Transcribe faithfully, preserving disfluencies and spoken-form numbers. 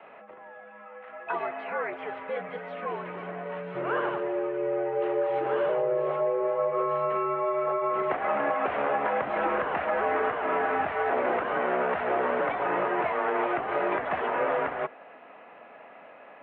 Our turret has been destroyed.